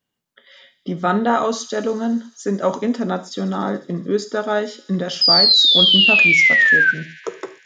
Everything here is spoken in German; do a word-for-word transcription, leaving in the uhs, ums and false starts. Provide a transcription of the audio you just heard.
Die Wanderausstellungen sind auch international in Österreich, in der Schweiz und in Paris vertreten.